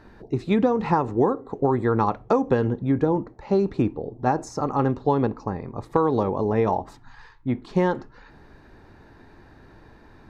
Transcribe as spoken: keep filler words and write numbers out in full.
If you don't have work or you're not open, you don't pay people. That's an unemployment claim, a furlough, a layoff. You can't